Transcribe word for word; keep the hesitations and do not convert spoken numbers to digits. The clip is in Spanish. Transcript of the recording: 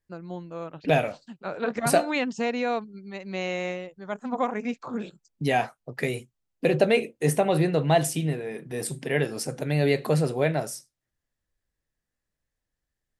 el mundo, no sé. Claro. Lo, lo que va o sea, muy en serio me, me, me parece un poco ridículo. Ya, ok. Pero también estamos viendo mal cine de, de superhéroes, o sea, también había cosas buenas.